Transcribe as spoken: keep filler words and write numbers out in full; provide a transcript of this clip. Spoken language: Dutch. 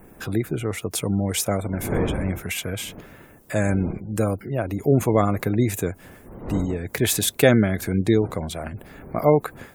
geliefde, zoals dat zo mooi staat in Efeze één vers zes. En dat ja, die onvoorwaardelijke liefde die uh, Christus kenmerkt hun deel kan zijn. Maar ook